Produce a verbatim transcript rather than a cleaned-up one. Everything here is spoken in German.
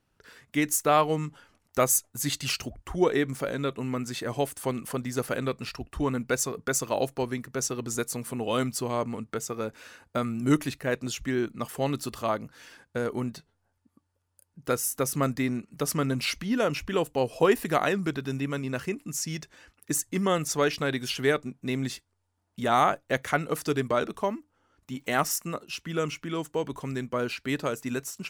geht es darum, dass sich die Struktur eben verändert und man sich erhofft, von, von dieser veränderten Struktur einen bessere, bessere Aufbauwinkel, bessere Besetzung von Räumen zu haben und bessere ähm, Möglichkeiten, das Spiel nach vorne zu tragen. Äh, und dass, dass man den, dass man einen Spieler im Spielaufbau häufiger einbindet, indem man ihn nach hinten zieht, ist immer ein zweischneidiges Schwert, nämlich ja, er kann öfter den Ball bekommen. Die ersten Spieler im Spielaufbau bekommen den Ball später als die letzten